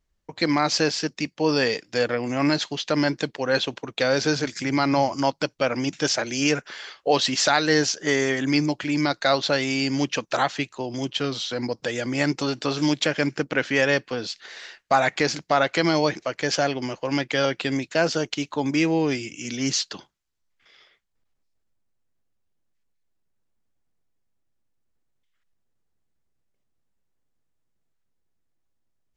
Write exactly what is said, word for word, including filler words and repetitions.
Creo que más ese tipo de, de reuniones justamente por eso, porque a veces el clima no, no te permite salir o si sales, eh, el mismo clima causa ahí mucho tráfico, muchos embotellamientos, entonces mucha gente prefiere pues, ¿para qué, para qué me voy? ¿Para qué salgo? Mejor me quedo aquí en mi casa, aquí convivo y, y listo.